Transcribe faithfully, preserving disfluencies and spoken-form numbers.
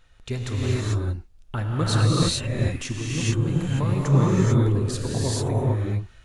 Gentlemen, I must say that you will not make my dwelling a place for quarrelling.